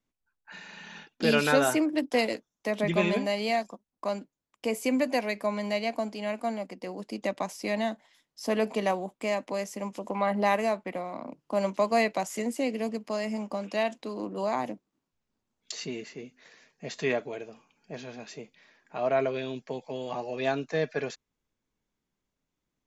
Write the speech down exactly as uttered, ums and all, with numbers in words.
Y Pero yo nada. siempre te, te Dime, dime. recomendaría co- con, que siempre te recomendaría continuar con lo que te gusta y te apasiona, solo que la búsqueda puede ser un poco más larga, pero con un poco de paciencia creo que podés encontrar tu lugar. Sí, sí, estoy de acuerdo. Eso es así. Ahora lo veo un poco agobiante, pero